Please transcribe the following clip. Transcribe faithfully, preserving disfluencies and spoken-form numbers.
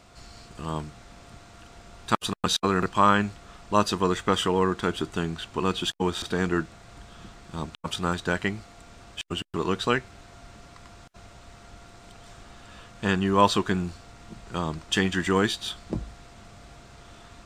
um, Thompson Southern Pine, lots of other special order types of things, but let's just go with standard um, Thompsonized decking. Shows you what it looks like. And you also can um, change your joists.